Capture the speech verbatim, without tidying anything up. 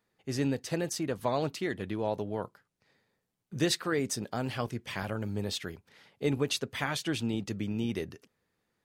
is in the tendency to volunteer to do all the work. This creates an unhealthy pattern of ministry in which the pastors need to be needed.